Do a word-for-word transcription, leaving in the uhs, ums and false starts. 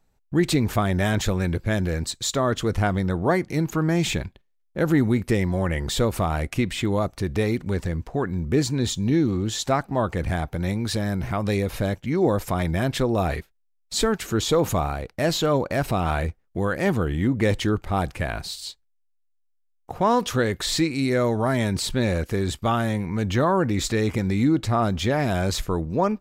Reaching financial independence starts with having the right information. Every weekday morning, SoFi keeps you up to date with important business news, stock market happenings, and how they affect your financial life. Search for SoFi, S O F I, wherever you get your podcasts. Qualtrics C E O Ryan Smith is buying majority stake in the Utah Jazz for one